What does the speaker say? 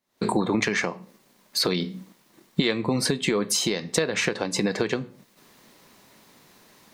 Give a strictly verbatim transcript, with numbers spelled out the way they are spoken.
股东之手，所以艺人公司具有潜在的社团性的特征。